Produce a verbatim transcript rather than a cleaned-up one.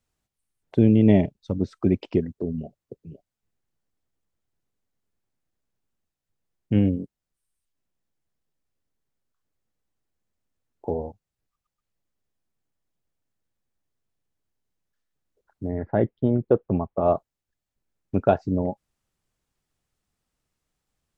普通にね、サブスクで聴けると思う。うん。こう、ね、最近ちょっとまた昔の